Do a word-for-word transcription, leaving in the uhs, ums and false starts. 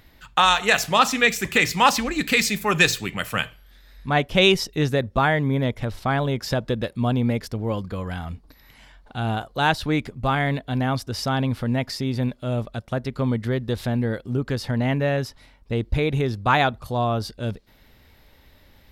Uh, yes, Mossy makes the case. Mossy, what are you casing for this week, my friend? My case is that Bayern Munich have finally accepted that money makes the world go round. Uh, last week, Bayern announced the signing for next season of Atletico Madrid defender Lucas Hernandez. They paid his buyout clause of